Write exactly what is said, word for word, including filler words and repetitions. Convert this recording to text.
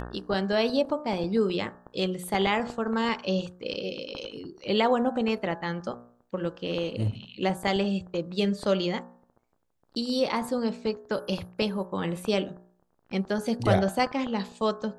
Y cuando hay época de lluvia, el salar forma, este, el agua no penetra tanto, por lo que Mm. la sal es este, bien sólida y hace un efecto espejo con el cielo. Entonces, cuando Ya. sacas las fotos